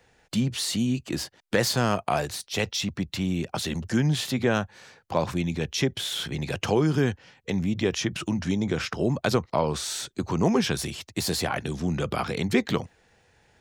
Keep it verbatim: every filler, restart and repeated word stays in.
DeepSeek ist besser als ChatGPT, außerdem günstiger, braucht weniger Chips, weniger teure Nvidia-Chips und weniger Strom. Also aus ökonomischer Sicht ist es ja eine wunderbare Entwicklung.